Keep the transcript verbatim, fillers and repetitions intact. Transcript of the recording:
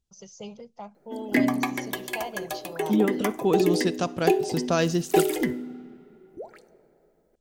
Você sempre tá com um exercício diferente lá. E outra coisa, você tá, pra... você tá exercitando